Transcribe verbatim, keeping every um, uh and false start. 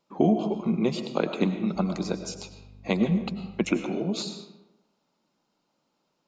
hoch und nicht weit hinten angesetzt, hängend, mittelgroß